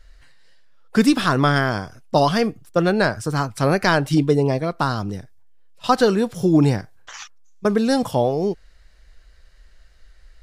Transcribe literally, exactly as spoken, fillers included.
คือที่ผ่านมาต่อให้ตอนนั้นน่ะสถานสถานการณ์ทีมเป็นยังไงก็ตามเนี่ยถ้าเจอลิเวอร์พูลเนี่ยมันเป็นเรื่องของ